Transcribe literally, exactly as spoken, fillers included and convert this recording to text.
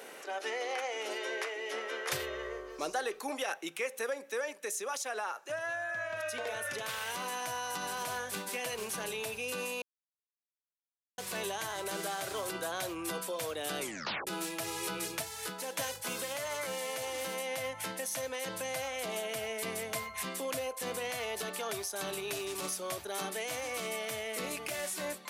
Otra vez. Mándale cumbia y que este veinte veinte se vaya a la... Chicas ya quieren salir, se la anda rondando por ahí. Ya te activé ese M P, ponete bella que hoy salimos otra vez. Y que se